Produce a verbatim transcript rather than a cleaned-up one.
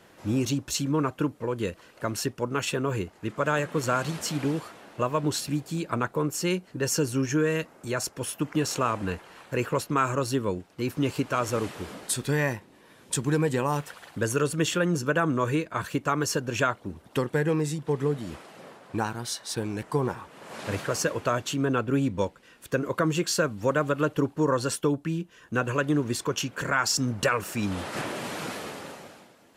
Míří přímo na trup lodě, kam si pod naše nohy. Vypadá jako zářící duch, hlava mu svítí a na konci, kde se zužuje, jas postupně slábne. Rychlost má hrozivou. Dave mě chytá za ruku. Co to je? Co budeme dělat? Bez rozmyšlení zvedám nohy a chytáme se držáků. Torpédo mizí pod lodí. Náraz se nekoná. Rychle se otáčíme na druhý bok. V ten okamžik se voda vedle trupu rozestoupí, nad hladinu vyskočí krásný delfín.